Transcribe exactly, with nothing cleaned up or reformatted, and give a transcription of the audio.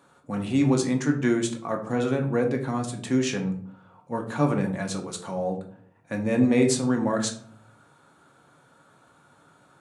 When he was introduced, our president read the Constitution, or covenant as it was called, and then made some remarks